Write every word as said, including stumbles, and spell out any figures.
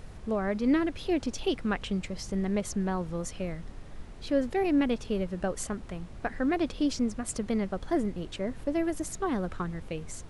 Laura did not appear to take much interest in the Miss Melvilles here. She was very meditative about something, but her meditations must have been of a pleasant nature, for there was a smile upon her face.